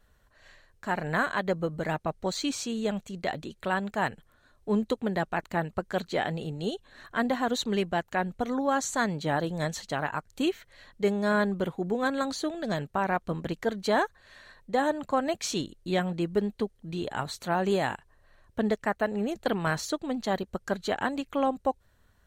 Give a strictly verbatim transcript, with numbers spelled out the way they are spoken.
Karena ada beberapa posisi yang tidak diiklankan. Untuk mendapatkan pekerjaan ini, Anda harus melibatkan perluasan jaringan secara aktif dengan berhubungan langsung dengan para pemberi kerja dan koneksi yang dibentuk di Australia. Pendekatan ini termasuk mencari pekerjaan di kelompok